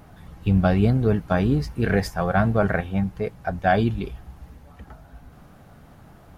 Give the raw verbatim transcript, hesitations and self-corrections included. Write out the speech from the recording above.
invadiendo el país y restaurando al regente Abd-Allah.